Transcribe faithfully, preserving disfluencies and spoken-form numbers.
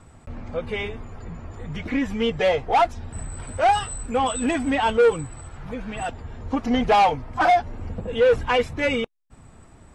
Okay, decrease me there. What? Uh, no, leave me alone. Leave me at, put me down. Uh, yes, I stay here.